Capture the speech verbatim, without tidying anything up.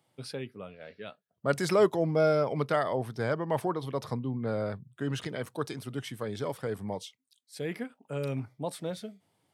Dat is zeker belangrijk, ja. Maar het is leuk om, uh, om het daarover te hebben. Maar voordat we dat gaan doen, uh, kun je misschien even een korte introductie van jezelf geven, Mats? Zeker. Um, Mats van Essen,